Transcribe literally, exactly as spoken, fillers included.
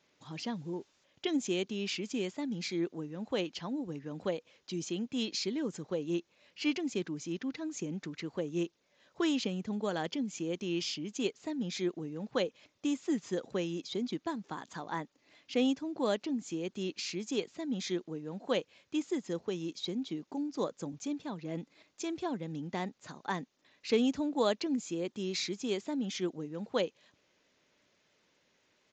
五号上午，政协第十届三明市委员会常务委员会举行第十六次会议，市政协主席朱昌贤主持会议。会议审议通过了政协第十届三明市委员会第四次会议选举办法草案，审议通过政协第十届三明市委员会第四次会议选举工作总监票人、监票人名单草案，审议通过政协第十届三明市委员会